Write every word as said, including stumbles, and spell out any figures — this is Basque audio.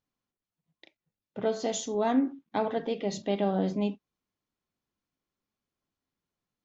Prozesuan, aurretik espero ez nituen gauza asko gertatu ziren.